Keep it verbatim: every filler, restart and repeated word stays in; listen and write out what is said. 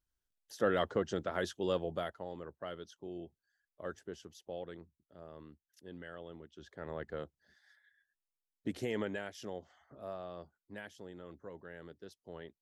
started out coaching at the high school level back home at a private school, Archbishop Spalding um, in Maryland, which is kind of like a, became a national, uh, nationally known program at this point.